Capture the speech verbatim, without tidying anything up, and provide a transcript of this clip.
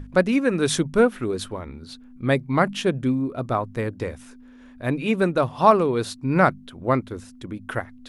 But even the superfluous ones make much ado about their death, and even the hollowest nut wanteth to be cracked.